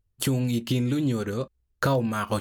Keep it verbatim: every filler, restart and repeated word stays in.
cung i kin lunyodo ka omako